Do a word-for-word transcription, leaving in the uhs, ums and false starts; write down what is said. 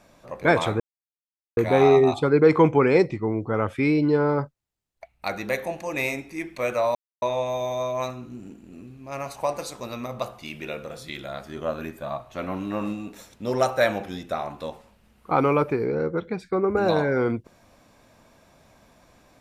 proprio Eh, c'ha dei, dei bei, c'ha dei bei componenti comunque, Rafinha. ha dei bei componenti, però mm, è una squadra secondo me abbattibile il Brasile, eh, ti dico la verità. Cioè non, non- non la temo più di tanto. Ah, non la te, eh, perché secondo No. me